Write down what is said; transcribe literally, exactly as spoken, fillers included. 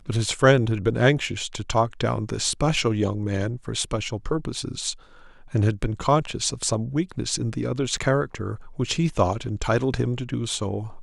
but his friend had been anxious to talk down this special young man for special purposes, and had been conscious of some weakness in the other's character which he thought entitled him to do so.